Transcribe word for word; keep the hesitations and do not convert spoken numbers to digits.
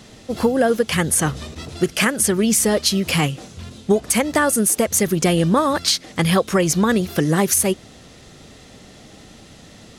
Walk all over cancer with Cancer Research U K. Walk ten thousand steps every day in March and help raise money for life's sake.